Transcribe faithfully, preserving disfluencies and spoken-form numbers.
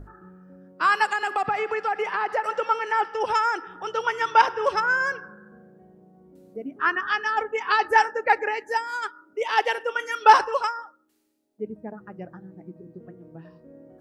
Anak-anak Bapak Ibu itu diajar untuk mengenal Tuhan, untuk menyembah Tuhan. Jadi anak-anak harus diajar untuk ke gereja, diajar untuk menyembah Tuhan. Jadi sekarang ajar anak-anak itu untuk menyembah